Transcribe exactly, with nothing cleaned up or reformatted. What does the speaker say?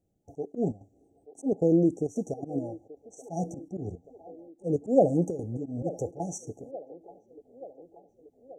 uno. Sono quelli che si chiamano stati puri, e l'equivalente di un detto classico.